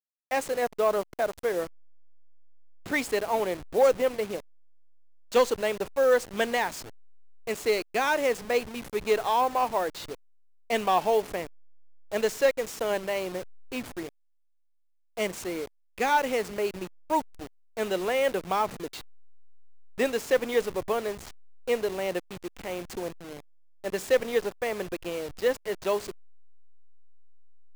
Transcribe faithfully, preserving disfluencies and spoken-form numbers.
Asenath, daughter of Potiphar, priest at On, bore them to him. Joseph named the first Manasseh and said, God has made me forget all my hardship and my whole family. And the second son named Ephraim and said, God has made me fruitful in the land of my affliction. Then the seven years of abundance in the land of Egypt came to an end, and the seven years of famine began, just as Joseph.